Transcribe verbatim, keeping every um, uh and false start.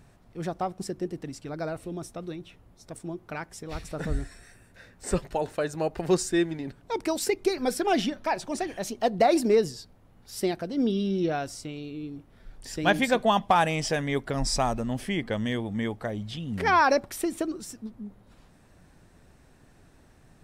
eu já tava com setenta e três quilos. A galera falou, mas você tá doente. Você tá fumando crack, sei lá o que você tá fazendo. São Paulo faz mal pra você, menino. Não, porque eu sequei. Mas você imagina... Cara, você consegue... Assim, é dez meses. Sem academia, sem... sem mas fica sem... com a aparência meio cansada, não fica? Meio, meio caidinho? Cara, é porque você... você